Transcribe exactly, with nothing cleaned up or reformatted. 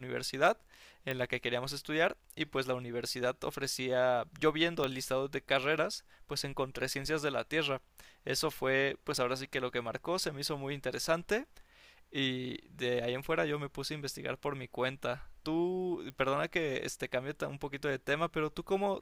universidad en la que queríamos estudiar, y pues la universidad ofrecía, yo viendo el listado de carreras, pues encontré Ciencias de la Tierra. Eso fue pues ahora sí que lo que marcó, se me hizo muy interesante, y de ahí en fuera yo me puse a investigar por mi cuenta. Tú, perdona que este cambie ta- un poquito de tema, pero tú cómo